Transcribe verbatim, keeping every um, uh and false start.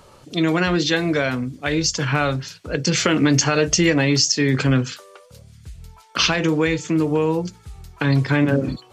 You know, when I was younger, I used to have a different mentality, and I used to kind of hide away from the world and kind of